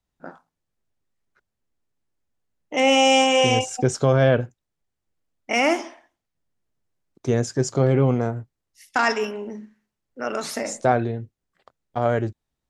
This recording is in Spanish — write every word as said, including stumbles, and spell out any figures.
Eh, Tienes que escoger, ¿eh? tienes que escoger una. Stalin. No lo sé. Stalin. A ver,